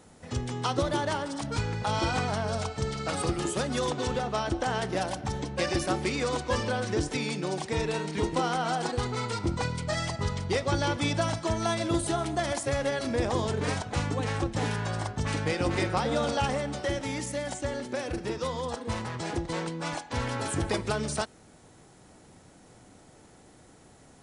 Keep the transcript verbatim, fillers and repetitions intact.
Adorarán, ah, tan solo un sueño, dura batalla, que desafío contra el destino, querer triunfar. Llego a la vida con la ilusión de ser el mejor, pero que fallo, la gente dice es el perdedor. Con su templanza